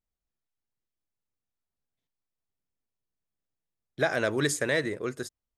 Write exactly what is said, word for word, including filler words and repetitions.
لا انا بقول السنه دي قلت الس-